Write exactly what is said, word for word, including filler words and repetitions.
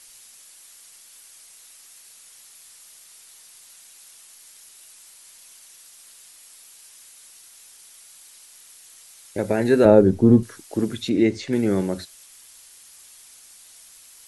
Ya bence de abi grup grup içi iletişimin iyi olmak.